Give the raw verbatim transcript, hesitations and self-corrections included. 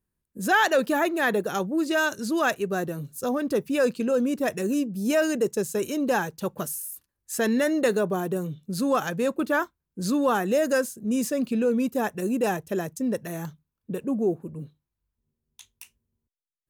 Za a ɗauki hanya daga Abuja zuwa Ibadan tsawon tafiyar kilomita ɗari biyar da casa'in da takwas, sannan daga Ibadan zuwa Abeokuta zuwa Legas nisan kilomita ɗari da talatin da ɗaya da ɗigo huɗu.